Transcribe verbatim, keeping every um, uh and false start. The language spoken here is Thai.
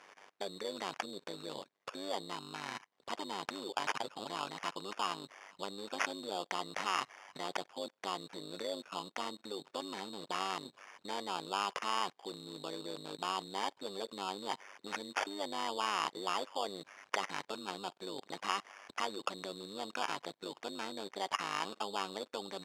เป็นเรื่องราวที่มีประโยชน์เพื่อนำมาพัฒนาที่อยู่อาศัยของเรานะคะคุณผู้ฟังวันนี้ก็เช่นเดียวกันค่ะเราจะพูดกันถึงเรื่องของการปลูกต้นไม้ในบ้านแน่นอนว่าถ้าคุณมีบริเวณในบ้านแม้เพียงเล็กน้อยเนี่ยดิฉันเชื่อแน่ว่าหลายคนจะหาต้นไม้มาปลูกนะคะถ้าอยู่คอนโดมิเนียมก็อาจจะปลูกต้นไม้ในกระถางเอาวางไว้ตรงระ